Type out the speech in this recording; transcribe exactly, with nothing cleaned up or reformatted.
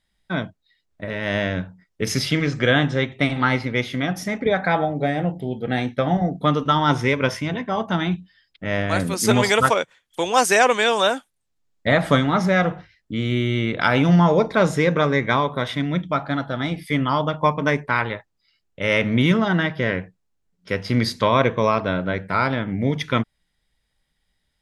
É, é, esses times grandes aí que tem mais investimento sempre acabam ganhando tudo, né? Então, quando dá uma zebra assim, é legal também. Mas, É, se e eu não me engano, mostrar. foi, foi um a zero mesmo, né? É, foi um a zero. E aí, uma outra zebra legal que eu achei muito bacana também, final da Copa da Itália. É Milan, né? Que é, que é time histórico lá da, da Itália, multicampeão.